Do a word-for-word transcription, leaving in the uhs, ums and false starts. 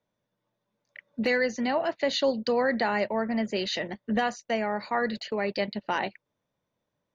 There is no official Dor Dai organization, thus they are hard to identify.